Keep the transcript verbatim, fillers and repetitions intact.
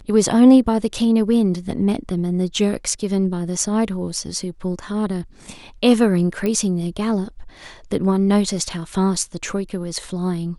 It was only by the keener wind that met them and the jerks given by the side horses who pulled harder, ever increasing their gallop, that one noticed how fast the troika was flying.